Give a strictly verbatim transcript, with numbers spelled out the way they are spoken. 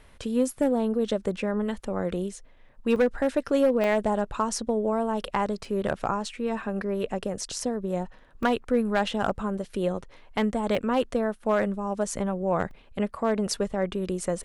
To use the language of the German authorities, we were perfectly aware that a possible warlike attitude of Austria-Hungary against Serbia might bring Russia upon the field, and that it might therefore involve us in a war, in accordance with our duties as